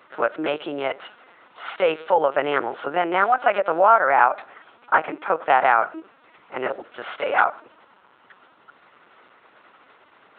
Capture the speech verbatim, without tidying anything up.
what's making it stay full of enamel. So then now once I get the water out, I can poke that out and it will just stay out.